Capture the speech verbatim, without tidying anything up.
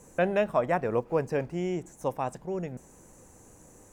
นั้นนั้นขออนุญาตเดี๋ยวรบกวนเชิญที่โซฟาสักครู่หนึ่ง